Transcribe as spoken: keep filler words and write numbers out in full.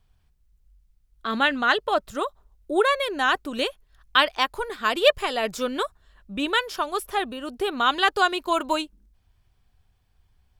আমার মালপত্র উড়ানে না তুলে আর এখন হারিয়ে ফেলার জন্য বিমান সংস্থার বিরুদ্ধে মামলা তো আমি করবই।